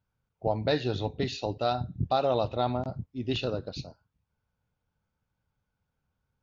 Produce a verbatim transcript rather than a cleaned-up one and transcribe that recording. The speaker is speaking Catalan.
Quan veges el peix saltar, para la trama i deixa de caçar.